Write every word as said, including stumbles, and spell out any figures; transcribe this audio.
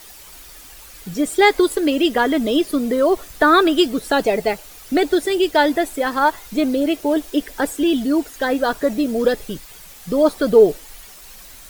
जिसलै तुस मेरी गल्ल नेईं सुनदे ओ तां मिगी गुस्सा चढ़दा ऐ। में तुसें गी कल्ल दस्सेआ हा जे मेरे कोल इक असली ल्यूक स्काईवॉकर दी मूरत ही। दोस्त दो